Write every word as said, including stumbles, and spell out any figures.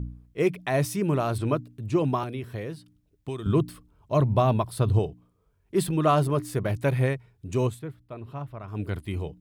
एक ऐसी मुलाज़मत जो मानी ख़ेज़, पुरलुत्फ़ और बामक़सद हो, इस मुलाज़मत से बेहतर है जो सिर्फ़ तनख़्वाह फ़राहम करती हो।